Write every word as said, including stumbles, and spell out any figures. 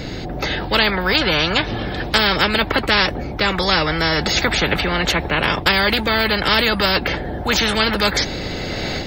what I'm reading, um, I'm going to put that down below in the description if you want to check that out. I already borrowed an audiobook, which is one of the books